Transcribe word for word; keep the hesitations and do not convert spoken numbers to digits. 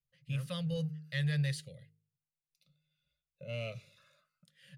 He yep. fumbled, and then they scored. Uh,